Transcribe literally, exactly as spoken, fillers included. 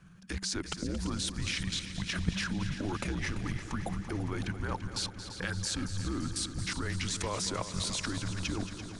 except all those species which habitually or occasionally frequent elevated mountains, and certain birds which range as far south as the Strait of Magellan.